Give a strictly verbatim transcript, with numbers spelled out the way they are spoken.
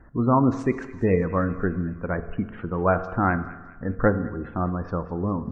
It was on the sixth day of our imprisonment that I peeped for the last time, and presently found myself alone.